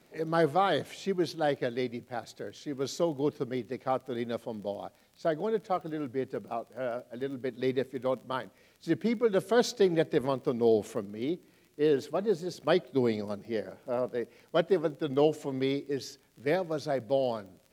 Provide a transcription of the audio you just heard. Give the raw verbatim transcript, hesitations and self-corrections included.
My wife, she was like a lady pastor. She was so good to me, the Catalina von Bohr. So I'm going to talk a little bit about her a little bit later, if you don't mind. So the people, the first thing that they want to know from me is, what is this mic doing on here? Uh, they, what they want to know from me is, where was I born?